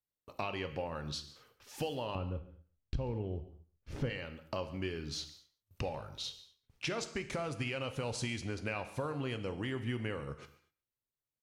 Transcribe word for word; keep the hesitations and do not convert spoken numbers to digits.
Adia Barnes, full-on, total fan of Miz Barnes. Just because the N F L season is now firmly in the rearview mirror